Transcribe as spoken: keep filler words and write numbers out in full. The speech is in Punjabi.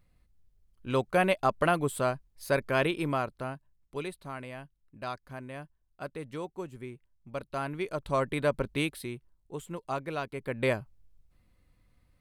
ਲੋਕਾਂ ਨੇ ਆਪਣਾ ਗੁੱਸਾ ਸਰਕਾਰੀ ਇਮਾਰਤਾਂ, ਪੁਲਿਸ ਥਾਣਿਆਂ, ਡਾਕਖਾਨਿਆਂ ਅਤੇ ਜੋ ਕੁਝ ਵੀ ਬਰਤਾਨਵੀ ਅਥਾਰਟੀ ਦਾ ਪ੍ਰਤੀਕ ਸੀ, ਉਸ ਨੂੰ ਅੱਗ ਲਾ ਕੇ ਕੱਢਿਆ।